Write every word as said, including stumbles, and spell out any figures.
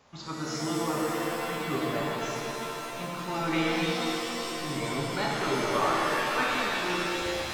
with a slew of improvements, including new metro cars, which includes